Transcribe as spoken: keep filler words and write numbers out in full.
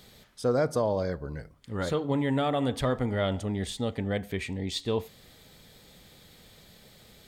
So that's all I ever knew. Right. So when you're not on the tarpon grounds, when you're snook and redfishing, are you still